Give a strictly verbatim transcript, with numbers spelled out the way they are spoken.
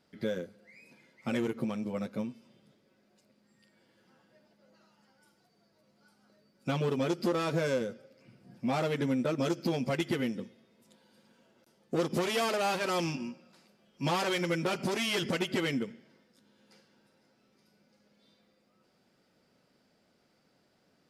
அனைவருக்கும் அன்பு வணக்கம். நாம் ஒரு மருத்துவராக மாற வேண்டும் என்றால் மருத்துவம் படிக்க வேண்டும். ஒரு பொறியாளராக நாம் மாற வேண்டும் என்றால் பொறியியல் படிக்க வேண்டும்.